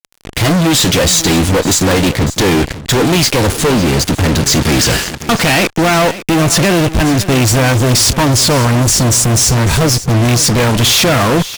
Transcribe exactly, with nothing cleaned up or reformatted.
Can you suggest, Steve, what this lady could do to at least get a full year's dependency visa? Okay, well, you know, to get a dependent visa, the sponsor, in this instance her husband, needs to be able to show